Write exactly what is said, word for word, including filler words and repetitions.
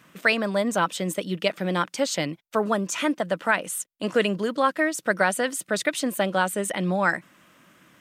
frame and lens options that you'd get from an optician for one-tenth of the price, including blue blockers, progressives, prescription sunglasses, and more.